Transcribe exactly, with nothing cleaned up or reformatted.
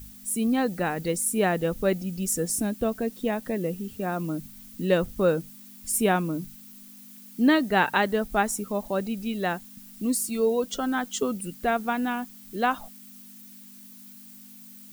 si nye ga ɖe sia ɖe ƒe ɖiɖi sesẽtɔ kekeake le xexea me le ƒe sia me. Ne ga aɖe ƒe asixɔxɔ ɖiɖi la, nu siwo wotsɔna tso duta vana la